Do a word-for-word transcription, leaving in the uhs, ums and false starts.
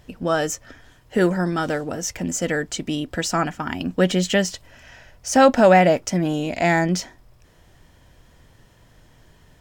was who her mother was considered to be personifying, which is just so poetic to me. And